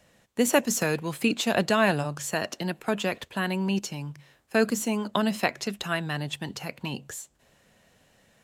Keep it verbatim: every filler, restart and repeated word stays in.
This episode will feature a dialogue set in a project planning meeting, focusing on effective time management techniques.